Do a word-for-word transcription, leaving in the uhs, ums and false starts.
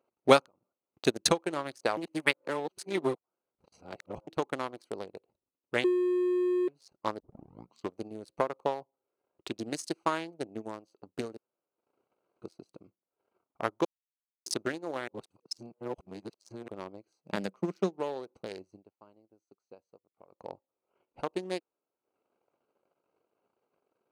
Welcome to the Tokenomics Down. Tokenomics related. Ranges on the of the newest protocol to demystifying the nuance of building the ecosystem. Our goal is to bring awareness to tokenomics and the crucial role it plays in defining the success of a protocol, helping make